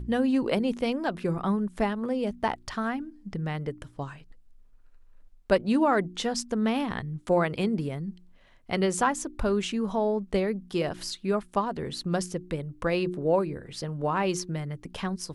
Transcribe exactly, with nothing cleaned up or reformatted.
"Know you anything of your own family at that time?" demanded the white. "But you are just the man for an Indian, and as I suppose you hold their gifts, your fathers must have been brave warriors and wise men at the council